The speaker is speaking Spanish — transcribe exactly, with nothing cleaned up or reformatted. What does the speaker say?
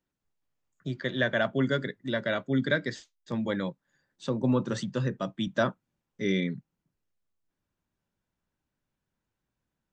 y que la carapulcra, la carapulcra, que son, bueno, son como trocitos de papita. eh,